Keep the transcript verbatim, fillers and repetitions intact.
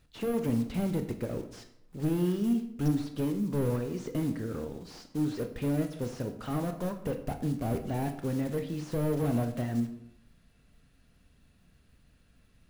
Children tended the goats, wee, blue-skinned boys and girls, whose appearance was so comical that Button-Bright laughed whenever he saw one of them.